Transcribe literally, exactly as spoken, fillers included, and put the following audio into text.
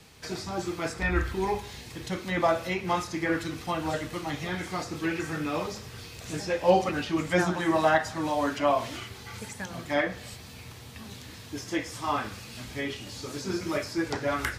Exercise with my standard poodle. It took me about eight months to get her to the point where I could put my hand across the bridge of her nose and say open, and she would visibly relax her lower jaw. Okay? This takes time and patience. So this isn't like sit her down and